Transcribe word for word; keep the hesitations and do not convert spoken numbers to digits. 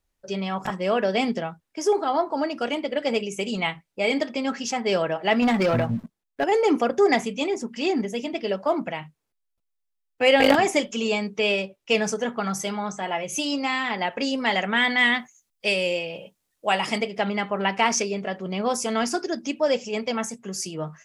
tiene hojas de oro dentro, que es un jabón común y corriente, creo que es de glicerina, y adentro tiene hojillas de oro, láminas de oro. Lo venden fortunas y tienen sus clientes, hay gente que lo compra. Pero no es el cliente que nosotros conocemos a la vecina, a la prima, a la hermana, eh, o a la gente que camina por la calle y entra a tu negocio. No, es otro tipo de cliente más exclusivo.